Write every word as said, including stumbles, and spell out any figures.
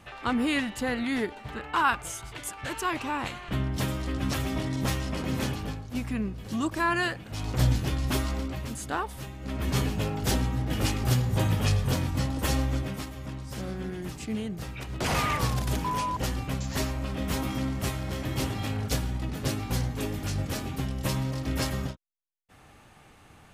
I'm here to tell you that art's, it's, it's okay. You can look at it and stuff. So tune in.